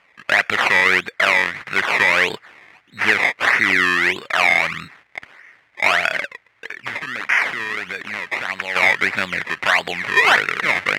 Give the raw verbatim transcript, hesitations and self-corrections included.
episode of the show just to, um, uh, just to make sure that, you know, it sounds all right, there's no major problems or anything.